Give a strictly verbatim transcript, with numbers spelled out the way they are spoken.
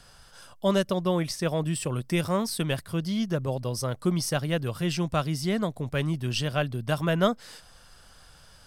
En attendant, il s'est rendu sur le terrain ce mercredi, d'abord dans un commissariat de région parisienne en compagnie de Gérald Darmanin.